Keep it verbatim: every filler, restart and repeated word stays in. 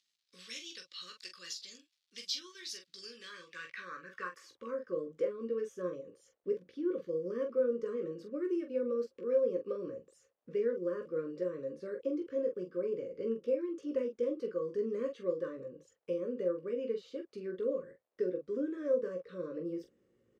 Ready to pop the question? The jewelers at Blue Nile dot com have got sparkle down to a science, with beautiful lab-grown diamonds worthy of your most brilliant moments. Their lab-grown diamonds are independently graded and guaranteed identical to natural diamonds, and they're ready to ship to your door. Go to Blue Nile dot com and use